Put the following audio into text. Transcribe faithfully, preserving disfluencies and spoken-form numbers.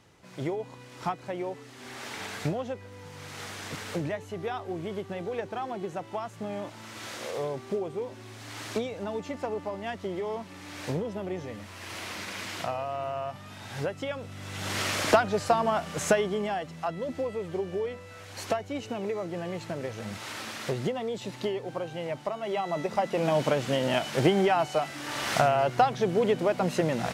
йог, хатха-йог, может для себя увидеть наиболее травмобезопасную э, позу и научиться выполнять ее в нужном режиме. А, затем так же само соединять одну позу с другой в статичном либо в динамичном режиме. То есть динамические упражнения, пранаяма, дыхательное упражнение, виньяса э, также будет в этом семинаре.